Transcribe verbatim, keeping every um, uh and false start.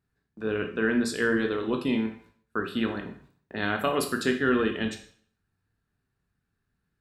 They're, they're in this area, they're looking for healing. And I thought it was particularly interesting